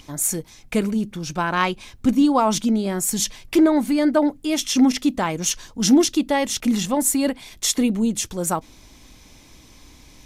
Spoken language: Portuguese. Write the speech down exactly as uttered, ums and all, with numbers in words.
Carlitos Barai pediu aos guineenses que não vendam estes mosquiteiros, os mosquiteiros que lhes vão ser distribuídos pelas autoridades.